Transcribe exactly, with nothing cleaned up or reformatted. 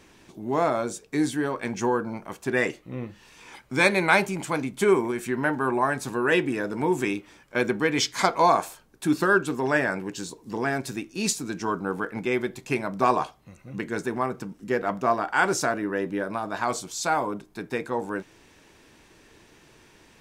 was Israel and Jordan of today. Mm. Then in nineteen twenty-two, if you remember Lawrence of Arabia, the movie, uh, the British cut off two-thirds of the land, which is the land to the east of the Jordan River, and gave it to King Abdullah, mm-hmm. because they wanted to get Abdullah out of Saudi Arabia and allow the House of Saud to take over it.